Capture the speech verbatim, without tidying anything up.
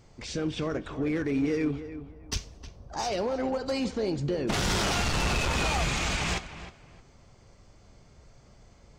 Some sort of queer to you? Hey, I wonder what these things do.